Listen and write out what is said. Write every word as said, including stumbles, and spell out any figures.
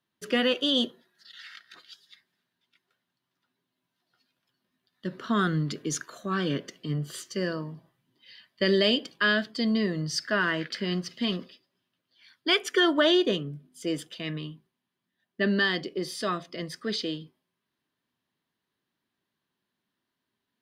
Gotta eat. The pond is quiet and still. The late afternoon sky turns pink. Let's go wading, says Cammy. The mud is soft and squishy.